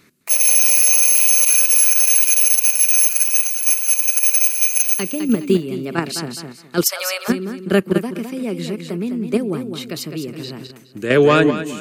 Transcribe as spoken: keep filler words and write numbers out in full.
Aquell matí, en llevar-se, el senyor M recordà que feia exactament deu anys que s'havia casat. Deu anys!